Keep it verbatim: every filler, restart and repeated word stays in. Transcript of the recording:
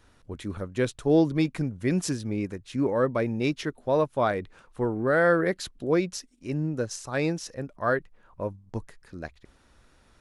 What you have just told me convinces me that you are by nature qualified for rare exploits in the science and art of book collecting.